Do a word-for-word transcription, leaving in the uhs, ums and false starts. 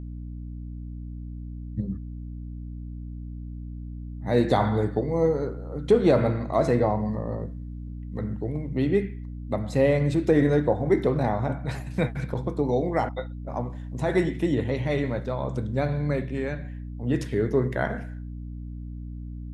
Ừ. Hai vợ chồng thì cũng ờ, trước giờ mình ở Sài Gòn, ờ, mình cũng chỉ biết Đầm Sen, Suối Tiên thôi, còn không biết chỗ nào hết. Cũng tôi cũng không rành. ông, ông thấy cái gì cái gì hay hay mà cho tình nhân này kia, ông giới thiệu tôi một cái.